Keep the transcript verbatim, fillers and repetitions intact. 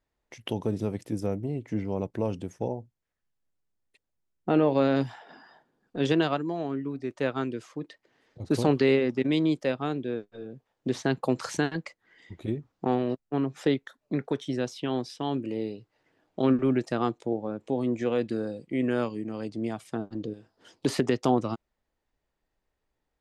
Tu t'organises avec tes amis, tu joues à la plage des fois. Alors, euh, généralement, on loue des terrains de foot. Ce sont D'accord? des, des mini-terrains de, de cinq contre cinq. Ok. On, on fait une cotisation ensemble et on loue le terrain pour, euh, pour une durée de une heure, une heure et demie afin de, de se détendre.